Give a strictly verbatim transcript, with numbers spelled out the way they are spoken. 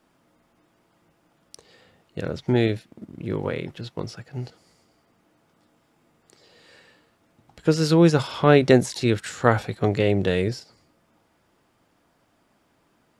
Yeah, let's move you away just one second. Because there's always a high density of traffic on game days.